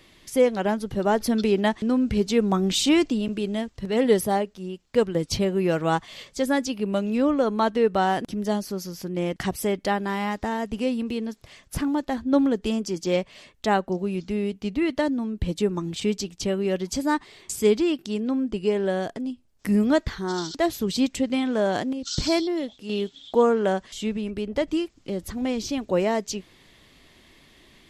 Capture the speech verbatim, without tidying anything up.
nga ranzu peba chombi na num peju mangshu di imbi na pebe lesa ki kubla chegu yorwa jasan ji ki mangyu le ma de ba kimjang su su ne kapse dana ya da dige imbi na changma da num le den je je ta gu gu yu du di du da num peju mangshu ji chegu yor jasan seri ki num dige le ani gyunga tha da sushi chuden le ani penu ki kor le shubin bin da di changme shen goya ji